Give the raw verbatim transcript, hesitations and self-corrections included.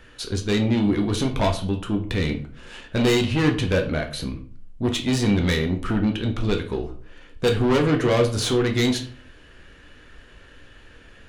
as they knew it was impossible to obtain, and they adhered to that maxim, which is in the main prudent and political, that whoever draws the sword against